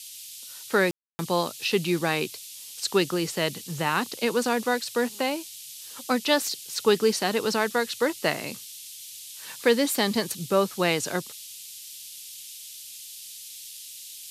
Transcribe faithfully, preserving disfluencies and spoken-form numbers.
For example, should you write, Squiggly said that it was Aardvark's birthday? Or just, Squiggly said it was Aardvark's birthday? For this sentence, both ways are